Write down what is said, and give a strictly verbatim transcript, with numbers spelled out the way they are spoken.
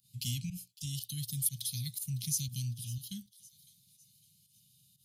gegeben, die ich durch den Vertrag von Lissabon brauche?